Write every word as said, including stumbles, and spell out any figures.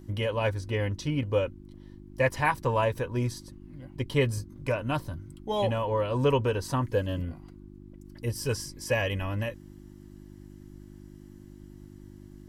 get life is guaranteed, but that's half the life. At least yeah. the kids got nothing, well, you know, or a little bit of something, and yeah. it's just sad, you know, and that